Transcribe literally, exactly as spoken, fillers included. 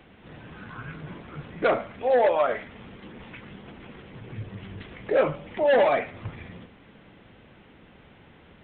Good boy. Good boy.